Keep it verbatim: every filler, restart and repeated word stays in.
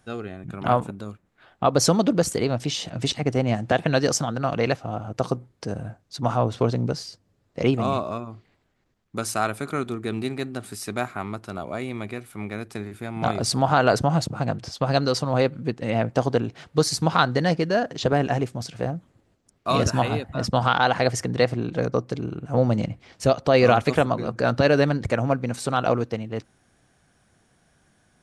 الدوري يعني كانوا معانا في اه الدوري. اه بس هم دول بس تقريبا، مفيش مفيش حاجه تانية يعني. انت عارف ان النادي اصلا عندنا قليله، فهتاخد آه، سموحه وسبورتنج بس تقريبا يعني. اه اه. بس على فكرة دول جامدين جدا في السباحة عامة او اي مجال في المجالات اللي فيها لا مية. سموحه، لا سموحه سموحه جامده، سموحه جامده اصلا. وهي بت... يعني بتاخد ال... بص سموحه عندنا كده شبه الاهلي في مصر، فاهم؟ اه هي ده حقيقة سموحه، هي فعلا. سموحه اعلى حاجه في اسكندريه في الرياضات ال- عموما يعني، سواء طايره اه على فكره. اتفق ما- جدا. كان طايره دايما كانوا هما اللي بينافسونا على الاول والتاني.